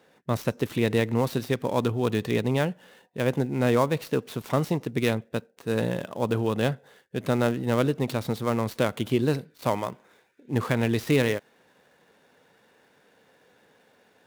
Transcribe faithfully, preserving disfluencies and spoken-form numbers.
Man sätter fler diagnoser, det ser på A D H D-utredningar. Jag vet när jag växte upp så fanns inte begreppet A D H D. Utan när jag var liten i klassen så var det någon stökig kille, sa man. Nu generaliserar jag.